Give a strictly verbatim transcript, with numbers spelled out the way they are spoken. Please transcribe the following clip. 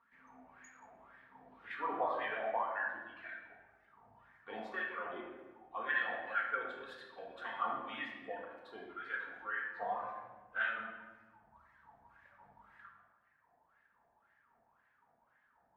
which would have cost me about five hundred fifty capital. But instead what I did, I went out and I purchased, at the time we used the Vibe two, it was actually free at the time. Um,